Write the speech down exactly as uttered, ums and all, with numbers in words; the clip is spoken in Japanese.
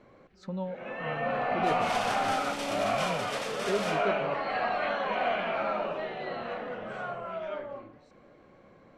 その、あの、プレートのエッジと